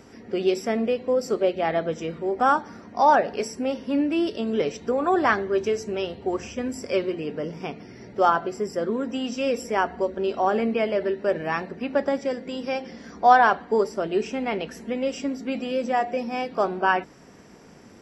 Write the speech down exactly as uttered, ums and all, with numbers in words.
तो ये संडे को सुबह ग्यारह बजे होगा और इसमें हिंदी इंग्लिश दोनों लैंग्वेजेस में क्वेश्चंस अवेलेबल हैं, तो आप इसे जरूर दीजिए। इससे आपको अपनी ऑल इंडिया लेवल पर रैंक भी पता चलती है और आपको सॉल्यूशन एंड एक्सप्लेनेशंस भी दिए जाते हैं। कॉम्बैट